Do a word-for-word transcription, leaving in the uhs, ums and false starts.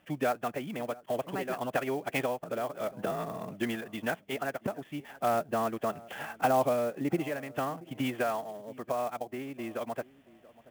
tout dans, dans le pays, mais on va, on va trouver là en Ontario à quinze dollars de l'heure euh, dans deux mille dix-neuf et en Alberta aussi euh, dans l'automne. Alors, euh, les P D G à la même temps qui disent euh, on ne peut pas aborder les augmentations